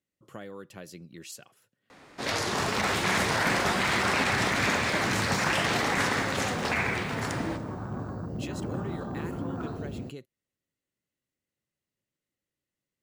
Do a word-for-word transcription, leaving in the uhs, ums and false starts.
prioritizing yourself. Just order your at-home impression kit